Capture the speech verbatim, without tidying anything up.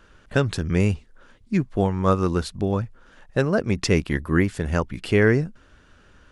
Come to me, you poor motherless boy, and let me take your grief and help you carry it.